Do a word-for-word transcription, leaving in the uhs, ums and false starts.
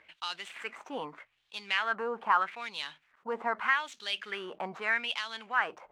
August sixteenth, in Malibu, California, with her pals Blake Lee and Jeremy Allen White.